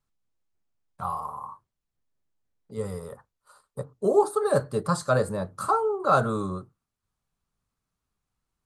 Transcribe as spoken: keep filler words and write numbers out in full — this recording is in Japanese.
ああ。いやいやいや。え、オーストラリアって確かあれですね、カンガルー